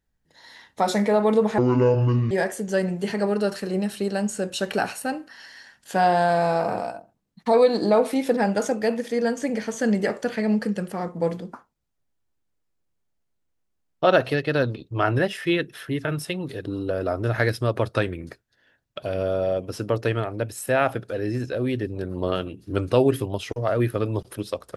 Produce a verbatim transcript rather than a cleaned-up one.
فعشان كده برضو بحب بحاول اعمل يو اكس ديزايننج. دي حاجة برضو هتخليني فريلانس بشكل احسن. ف حاول لو في في الهندسة بجد فريلانسنج، حاسة ان دي اكتر حاجة ممكن تنفعك برضو. اه لا، كده كده ما عندناش في فريلانسنج، اللي عندنا حاجه اسمها بارت تايمنج. آه بس البارت تايمنج عندنا بالساعه، فبيبقى لذيذ قوي لان الم- بنطول في المشروع قوي، فنضمن فلوس اكتر.